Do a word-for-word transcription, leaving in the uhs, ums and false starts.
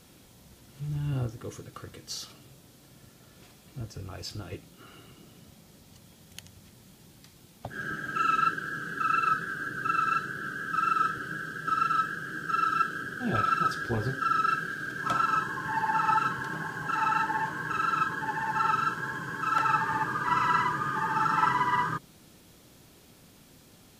No, let's go for the crickets. That's a nice night. Yeah, that's pleasant.